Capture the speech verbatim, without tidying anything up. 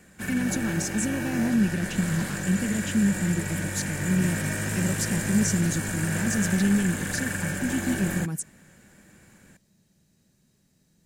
Financován z azylového, migračního a integračního fondu Evropské unie. Evropská komise nezodpovídá za zveřejnění obsah a užití informací.